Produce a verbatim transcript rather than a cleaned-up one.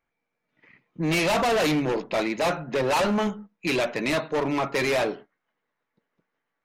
Negaba la inmortalidad del alma y la tenía por material.